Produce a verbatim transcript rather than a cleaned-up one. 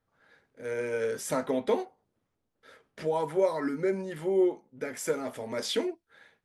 euh, cinquante ans pour avoir le même niveau d'accès à l'information